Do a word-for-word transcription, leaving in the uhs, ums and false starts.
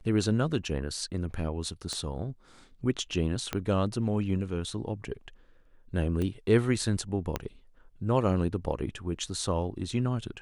There is another genus in the powers of the soul, which genus regards a more universal object, namely every sensible body, not only the body to which the soul is united.